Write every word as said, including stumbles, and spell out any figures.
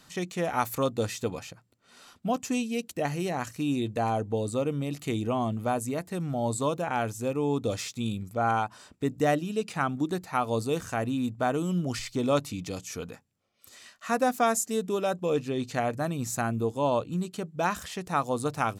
میشه که افراد داشته باشن. ما توی یک دهه اخیر در بازار ملک ایران وضعیت مازاد عرضه رو داشتیم و به دلیل کمبود تقاضای خرید برای اون مشکلاتی ایجاد شده. هدف اصلی دولت با اجرایی کردن این صندوق‌ها اینه که بخش تقاضا تقویت